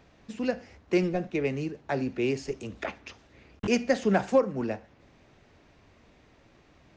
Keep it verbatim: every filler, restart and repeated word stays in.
tengan que venir al I P S en Castro. Esta es una fórmula